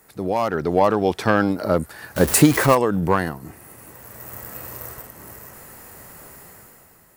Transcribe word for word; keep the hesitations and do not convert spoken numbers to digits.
the water, the water will turn a, a tea-colored brown.